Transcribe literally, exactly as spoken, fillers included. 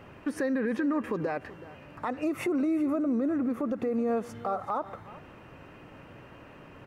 to send a written note for that. And if you leave even a minute before the ten years are up,